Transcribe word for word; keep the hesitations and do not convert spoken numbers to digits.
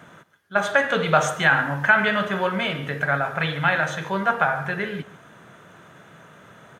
L'aspetto di Bastiano cambia notevolmente tra la prima e la seconda parte del libro.